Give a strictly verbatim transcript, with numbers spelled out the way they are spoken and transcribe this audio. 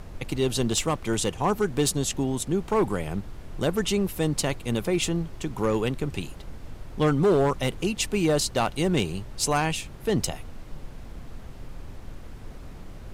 Executives and disruptors at Harvard Business School's new program, Leveraging FinTech Innovation to Grow and Compete. Learn more at hbs.me slash fintech.